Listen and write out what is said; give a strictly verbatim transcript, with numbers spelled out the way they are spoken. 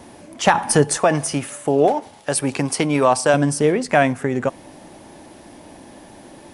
chapter twenty-four, as we continue our sermon series going through the Gospel.